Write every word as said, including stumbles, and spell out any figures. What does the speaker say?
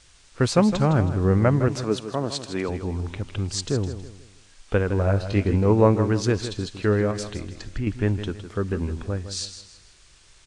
For some time the remembrance of his promise to the old woman kept him still, but at last he could no longer resist his curiosity to peep into the forbidden place.